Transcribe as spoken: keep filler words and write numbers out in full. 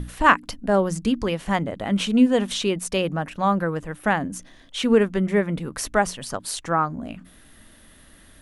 Fact, Belle was deeply offended, and she knew that if she had stayed much longer with her friends, she would have been driven to express herself strongly.